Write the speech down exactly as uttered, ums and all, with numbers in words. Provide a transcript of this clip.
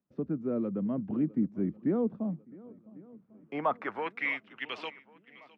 לעשות את זה על אדמה בריטית, זה הפתיע אותך? עם עקבות, כי בסוף